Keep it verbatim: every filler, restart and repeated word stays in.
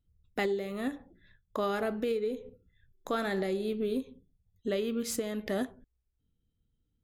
pa lenga, kora bede, kona layib, layib center.